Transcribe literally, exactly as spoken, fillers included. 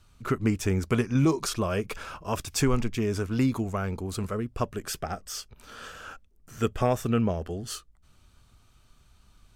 meetings, but it looks like after two hundred years of legal wrangles and very public spats, the Parthenon marbles